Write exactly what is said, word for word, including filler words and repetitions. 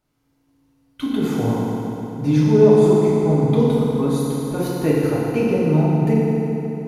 Toutefois, des joueurs occupant d'autres postes peuvent être également déconnectés.